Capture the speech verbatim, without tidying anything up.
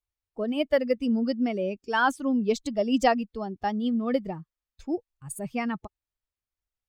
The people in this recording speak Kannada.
ಕೊನೆ ತರಗತಿ ಮುಗಿದ್ಮೇಲೆ ಕ್ಲಾಸ್ ರೂಮ್ ಎಷ್ಟ್ ಗಲೀಜಾಗಿತ್ತು ಅಂತ ನೀವ್ ನೋಡಿದ್ರಾ? ಥು, ಅಸಹ್ಯನಪ!